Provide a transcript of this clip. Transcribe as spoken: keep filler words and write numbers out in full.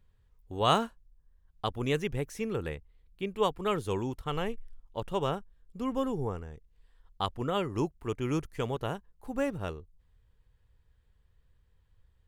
ৱাহ! আপুনি আজি ভেকচিন ল'লে কিন্তু আপোনাৰ জ্বৰো উঠা নাই অথবা দুৰ্বলো হোৱা নাই। আপোনাৰ ৰোগ প্ৰতিৰোধ ক্ষমতা খুবেই ভাল!